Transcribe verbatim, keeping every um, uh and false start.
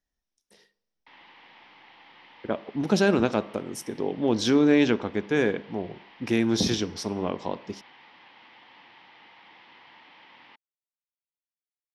だから昔ああいうのなかったんですけど、もうじゅうねん以上かけてもうゲーム市場そのものが変わってきて。